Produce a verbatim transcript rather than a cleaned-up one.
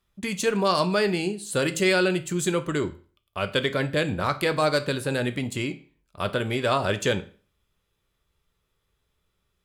Teacher మా అమ్మాయిని సరిచెయ్యాలని చూసినప్పుడు అతడికంటే నాకే బాగా తెలుసని అనిపించి అతడి మీద అరిచాను.